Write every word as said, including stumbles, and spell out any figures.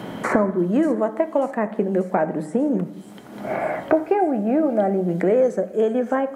Do you, vou até colocar aqui no meu quadrozinho, porque o you na língua inglesa, ele vai